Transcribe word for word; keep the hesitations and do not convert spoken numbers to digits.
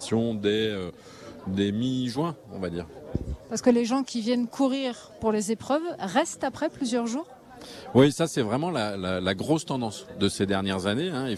dès, euh, dès mi-juin, on va dire. Parce que les gens qui viennent courir pour les épreuves restent après plusieurs jours ? Oui, ça c'est vraiment la, la, la grosse tendance de ces dernières années, hein.